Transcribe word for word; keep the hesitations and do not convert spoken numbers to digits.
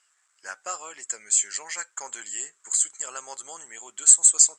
La parole est à Monsieur Jean-Jacques Candelier, pour soutenir l'amendement numéro deux cent soixante.